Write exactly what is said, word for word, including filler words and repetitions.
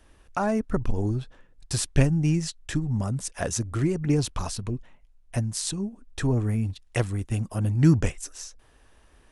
I propose to spend these two months as agreeably as possible, and so to arrange everything on a new basis.